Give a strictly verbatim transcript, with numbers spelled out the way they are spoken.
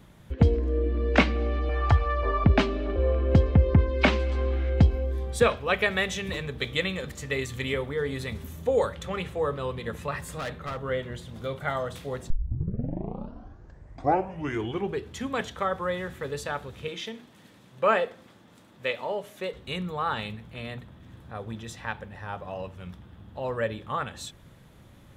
So, like I mentioned in the beginning of today's video, we are using four twenty-four millimeter flat slide carburetors from Go Power Sports. Probably a little bit too much carburetor for this application, but they all fit in line, and uh, we just happen to have all of them already on us.